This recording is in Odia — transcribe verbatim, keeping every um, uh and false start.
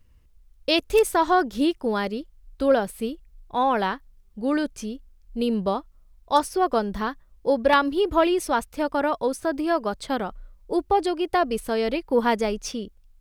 ଏଥିସହ ଘିକୁଆଁରୀ, ତୁଳସୀ, ଅଁଳା, ଗୁଳୁଚି, ନିମ୍ବ, ଅଶ୍ୱଗନ୍ଧା ଓ ବ୍ରାହ୍ମୀ ଭଳି ସ୍ୱାସ୍ଥ୍ୟକର ଔଷଧୀୟ ଗଛର ଉପଯୋଗିତା ବିଷୟରେ କୁହାଯାଇଛି ।